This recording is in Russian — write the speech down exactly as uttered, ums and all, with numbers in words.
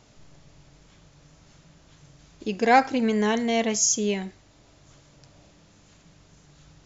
игра криминальная россия